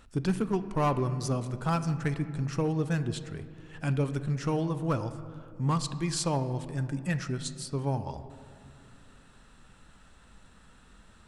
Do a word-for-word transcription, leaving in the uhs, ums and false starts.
The difficult problems of the concentrated control of industry and of the control of wealth must be solved in the interests of all.